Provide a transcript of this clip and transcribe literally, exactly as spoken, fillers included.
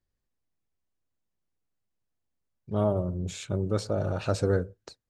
اه، مش هندسة حاسبات.